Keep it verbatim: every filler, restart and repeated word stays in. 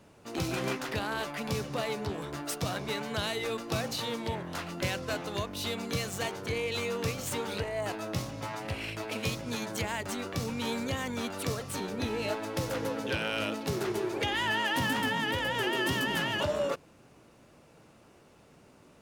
И никак не пойму, вспоминаю почему этот, в общем, незатейливый сюжет. Ведь ни дяди у меня, ни тети нет. Нет.